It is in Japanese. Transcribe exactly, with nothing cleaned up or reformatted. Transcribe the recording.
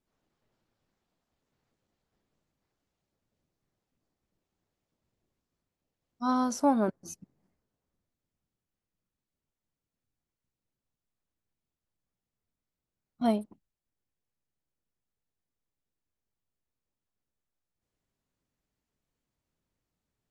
ああ、そうなんです。はい。